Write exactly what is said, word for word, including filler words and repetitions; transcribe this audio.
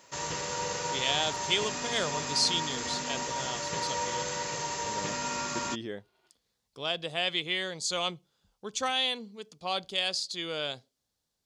We have Caleb Pear, one of the seniors at the house. What's up, Caleb? Hello. Good to be here. Glad to have you here. And so I'm we're trying with the podcast to uh,